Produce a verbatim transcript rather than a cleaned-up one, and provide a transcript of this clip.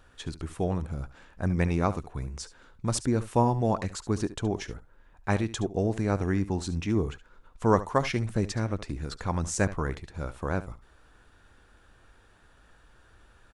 which has befallen her and many other queens, must be a far more exquisite torture, added to all the other evils endured, for a crushing fatality has come and separated her forever.